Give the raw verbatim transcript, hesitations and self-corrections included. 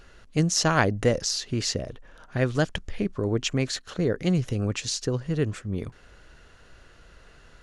"Inside this," he said, "I have left a paper which makes clear anything which is still hidden from you."